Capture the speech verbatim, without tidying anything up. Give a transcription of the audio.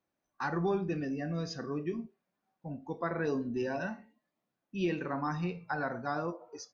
Árbol de mediano desarrollo, con copa redondeada y el ramaje alargado, espeso.